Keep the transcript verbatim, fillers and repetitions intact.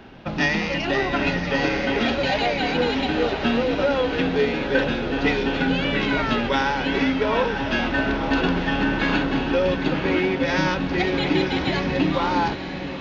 Dance, dance, dance. You baby, till you reach why he goes. Love you baby, I'll tell you why.